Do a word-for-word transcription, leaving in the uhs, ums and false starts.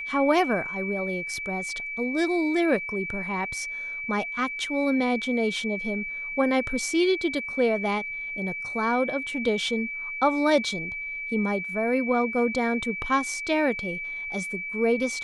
However, I really expressed, a little lyrically perhaps, my actual imagination of him when I proceeded to declare that, in a cloud of tradition, of legend, he might very well go down to posterity as the greatest